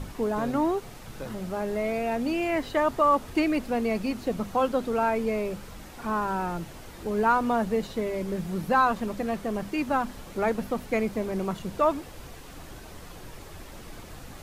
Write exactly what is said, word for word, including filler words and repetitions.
כולנו, אבל אני אשאר פה אופטימית ואני אגיד שבכל זאת אולי העולם הזה שמבוזר, שנותן אלטרנטיבה, אולי בסוף כן ייתן ממנו משהו טוב.